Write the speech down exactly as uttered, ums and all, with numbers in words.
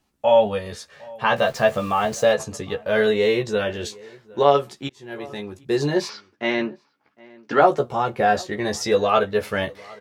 always had that type of mindset since an early age that I just loved each and everything with business. And throughout the podcast, you're going to see a lot of different